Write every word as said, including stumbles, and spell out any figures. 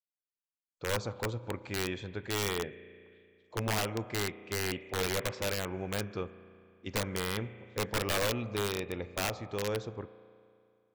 Todas esas cosas porque yo siento que como algo que, que podría pasar en algún momento. Y también eh, por el lado del, de- del espacio y todo eso, porque